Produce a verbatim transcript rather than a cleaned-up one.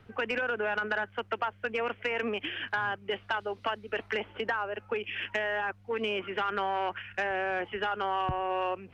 Cinque di loro dovevano andare al sottopasso di Aurfermi, ha destato un po' di perplessità, per cui eh, alcuni si sono, eh, si sono